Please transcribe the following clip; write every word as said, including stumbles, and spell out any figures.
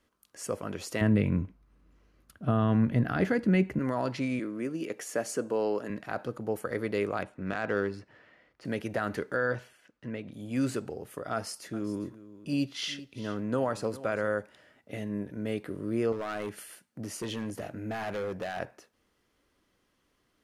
self-understanding. Um, and I try to make numerology really accessible and applicable for everyday life matters, to make it down to earth and make it usable for us to, us to each, each, you know, know ourselves know better ourselves. And make real life decisions that matter, that